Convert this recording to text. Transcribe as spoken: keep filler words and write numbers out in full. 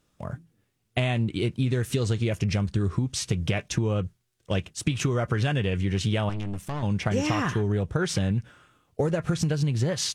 more. And it either feels like you have to jump through hoops to get to a, like, speak to a representative. You're just yelling in the phone, trying yeah. to talk to a real person, or that person doesn't exist.